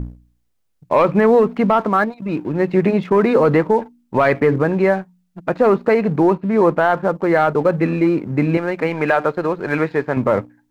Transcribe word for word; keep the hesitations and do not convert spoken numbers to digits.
और उसने वो उसकी बात मानी भी, उसने चीटिंग छोड़ी और देखो वो आई पी एस बन गया। अच्छा उसका एक दोस्त भी होता है, आप सबको याद होगा, दिल्ली दिल्ली में कहीं मिला था उसे दोस्त रेलवे स्टेशन पर।